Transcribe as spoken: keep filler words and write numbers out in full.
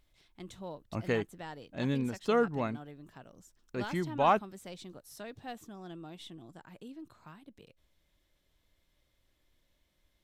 and talked, okay. and that's about it. And Nothing then the third happened, one, not even cuddles. If Last you time bought... our conversation got so personal and emotional that I even cried a bit.